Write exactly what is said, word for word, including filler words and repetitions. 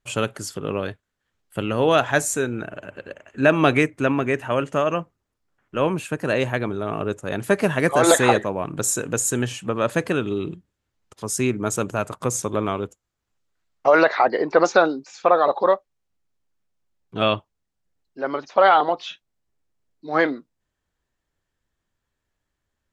مش اركز في القرايه. فاللي هو حاسس ان لما جيت لما جيت حاولت اقرا، اللي هو مش فاكر اي حاجه من اللي انا قريتها. يعني فاكر حاجات اقول لك اساسيه حاجه. طبعا، بس بس مش ببقى فاكر التفاصيل مثلا بتاعت القصه اللي انا قريتها. اقول لك حاجه، انت مثلا تتفرج على كوره، اه. لما بتتفرج على ماتش مهم